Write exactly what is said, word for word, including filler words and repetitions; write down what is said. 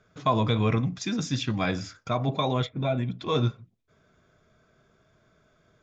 falou que agora eu não preciso assistir mais. Acabou com a lógica do anime todo.